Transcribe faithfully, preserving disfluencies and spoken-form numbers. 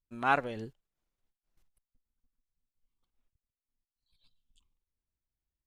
marvel